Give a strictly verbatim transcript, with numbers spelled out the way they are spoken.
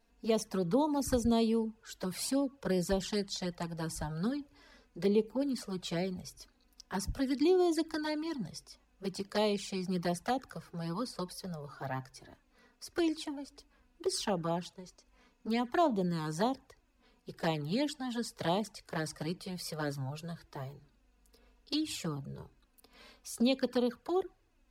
Я с трудом осознаю, что все, произошедшее тогда со мной, далеко не случайность, а справедливая закономерность, вытекающая из недостатков моего собственного характера. Вспыльчивость, бесшабашность, неоправданный азарт и, конечно же, страсть к раскрытию всевозможных тайн. И еще одно. С некоторых пор